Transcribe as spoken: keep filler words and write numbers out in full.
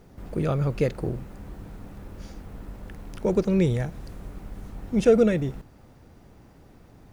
กูยอมให้เขาเกลียดกูกูกูต้องหนีอ่ะมึงช่วยกูหน่อยดิ